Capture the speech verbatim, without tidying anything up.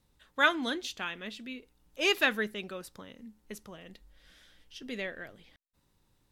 Around lunchtime, I should be, if everything goes plan is planned, should be there early.